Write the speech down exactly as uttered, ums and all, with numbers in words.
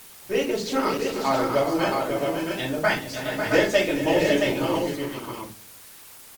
biggest chunks are the government, government and the banks. They're taking most of your income.